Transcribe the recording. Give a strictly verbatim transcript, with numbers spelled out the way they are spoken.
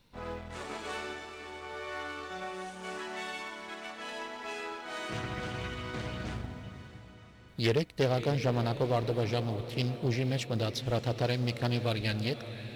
Երեք տեղական ժամանակով Արդվա ժամը ութին ուժի մեջ մտած հրաթաթարեն մի քանի վայրկյան ետ